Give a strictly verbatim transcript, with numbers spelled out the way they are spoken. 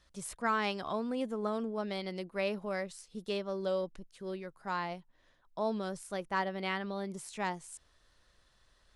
Descrying only the lone woman and the gray horse, he gave a low, peculiar cry, almost like that of an animal in distress.